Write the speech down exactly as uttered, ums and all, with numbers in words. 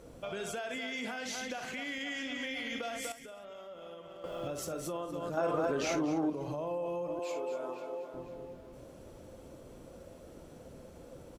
به زریحش دخیل میبستم، پس از آن غرق شور و حال شدم.